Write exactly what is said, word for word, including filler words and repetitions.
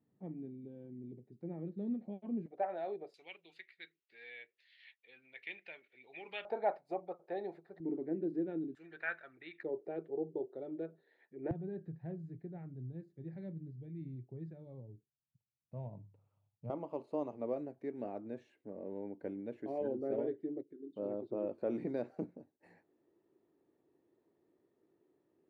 من ال من اللي باكستان عملته، لو إن الحوار مش بتاعنا أوي، بس برضه فكرة آآ إنّك أنت الأمور بقى بترجع تتضبّط تاني، وفكرة البروباجندا الزيادة عن اللزوم بتاعة أمريكا وبتاعة أوروبا والكلام ده، إنّها بدأت تتهز كده عند الناس، فدي حاجة بالنسبة لي كويسة أوي، أوي، أوي. طبعًا. يا عم خلصانة، إحنا بقى لنا كتير ما قعدناش ما ما اتكلمناش في آه السياسة والله بقى سوا، لي كتير ما ف اتكلمتش معاك يا صديقي. فخلّينا